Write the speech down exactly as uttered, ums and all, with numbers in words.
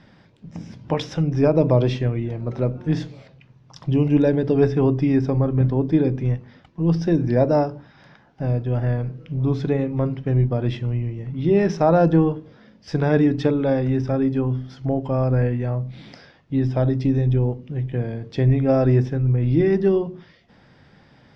Percent ज़्यादा बारिशें हुई हैं। मतलब इस जून जुलाई में तो वैसे होती है, समर में तो होती रहती हैं, पर उससे ज़्यादा जो है दूसरे मंथ में भी बारिशें हुई हुई हैं। ये सारा जो सिनेरियो चल रहा है, ये सारी जो स्मोक आ रहा है या ये सारी चीज़ें जो एक चेंजिंग आ रही है सिंध में, ये जो